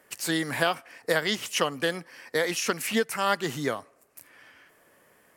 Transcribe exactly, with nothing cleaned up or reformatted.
zu ihm, Herr, er riecht schon, denn er ist schon vier Tage hier.